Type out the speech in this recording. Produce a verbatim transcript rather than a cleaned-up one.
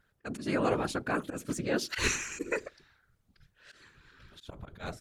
Atunci el a rămas șocat, a spus yes. Așa pe acasă.